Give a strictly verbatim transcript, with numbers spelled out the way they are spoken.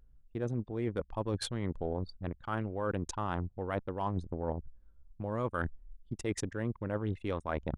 He doesn't believe that public swimming pools and a kind word in time will right the wrongs of the world. Moreover, he takes a drink whenever he feels like it.